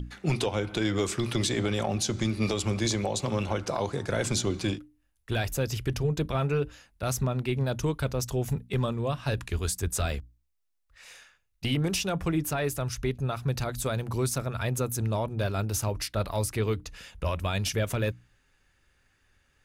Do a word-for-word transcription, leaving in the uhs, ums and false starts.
unterhalb der Überflutungsebene anzubinden, dass man diese Maßnahmen halt auch ergreifen sollte. Gleichzeitig betonte Brandl, dass man gegen Naturkatastrophen immer nur halb gerüstet sei. Die Münchner Polizei ist am späten Nachmittag zu einem größeren Einsatz im Norden der Landeshauptstadt ausgerückt. Dort war ein Schwerverletzter